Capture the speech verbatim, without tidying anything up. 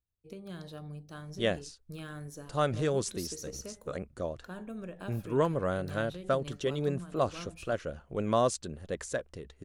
Yes, time heals these things, thank God. And Romoran had felt a genuine flush of pleasure when Marsden had accepted his